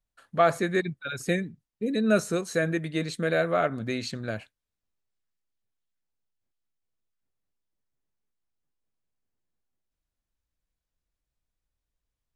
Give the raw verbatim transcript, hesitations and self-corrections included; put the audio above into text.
Bahsederim sana. Senin, senin nasıl? Sende bir gelişmeler var mı? Değişimler?